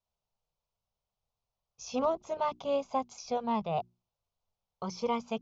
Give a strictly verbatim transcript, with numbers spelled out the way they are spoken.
下妻警察署までお知らせ